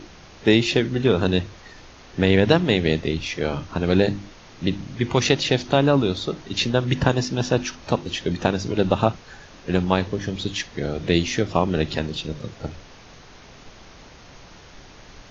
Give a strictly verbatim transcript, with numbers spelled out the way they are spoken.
değişebiliyor. Hani meyveden meyveye değişiyor. Hani böyle bir, bir poşet şeftali alıyorsun. İçinden bir tanesi mesela çok tatlı çıkıyor. Bir tanesi böyle daha böyle mayhoşumsu çıkıyor. Değişiyor falan böyle kendi içine tatlı.